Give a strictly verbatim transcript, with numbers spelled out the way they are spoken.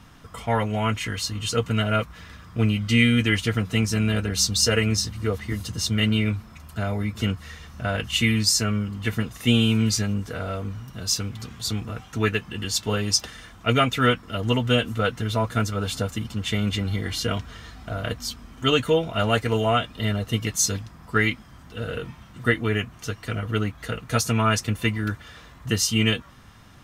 car launcher. So you just open that up. When you do, there's different things in there. There's some settings. If you go up here to this menu uh, where you can uh, choose some different themes and um, uh, some some uh, the way that it displays. I've gone through it a little bit, but there's all kinds of other stuff that you can change in here. So uh, it's really cool. I like it a lot, and I think it's a great uh, great way to, to kind of really customize, configure this unit.